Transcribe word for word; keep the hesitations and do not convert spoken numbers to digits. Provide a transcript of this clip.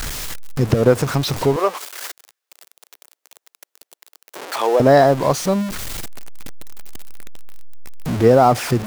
الدوريات الخمسة الكبرى هو لاعب اصلا بيلعب في